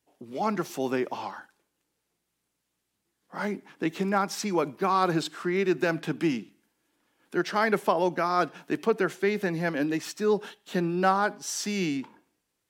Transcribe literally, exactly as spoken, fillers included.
wonderful they are. Right? They cannot see what God has created them to be. They're trying to follow God. They put their faith in him, and they still cannot see